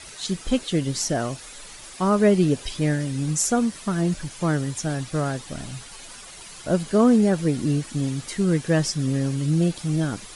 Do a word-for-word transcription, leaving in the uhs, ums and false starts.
She pictured herself already appearing in some fine performance on Broadway, of going every evening to her dressing room and making up